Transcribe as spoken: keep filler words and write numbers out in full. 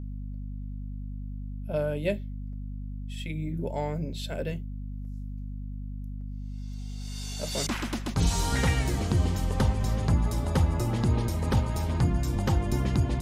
Uh, yeah. See you on Saturday. Have fun.